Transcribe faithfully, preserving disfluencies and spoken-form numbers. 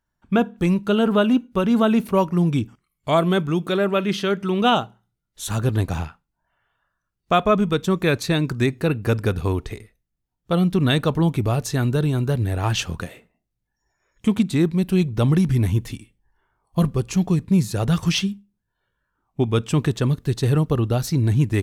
मैं pink colour वाली परी वाली फ्रॉक लूंगी और मैं ब्लू कलर वाली शर्ट लूंगा, सागर ने कहा। पापा भी बच्चों के अच्छे अंक देखकर गदगद हो उठे, परंतु नए कपड़ों की बात से अंदर ही अंदर निराश हो गए, क्योंकि जेब में तो एक दमड़ी भी नहीं थी और बच्चों को इतनी ज्यादा खुशी। वो बच्चों के चमकते चेहरों पर उदासी नहीं देख